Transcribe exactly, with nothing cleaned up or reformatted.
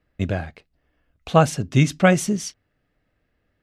me back. Plus, at these prices,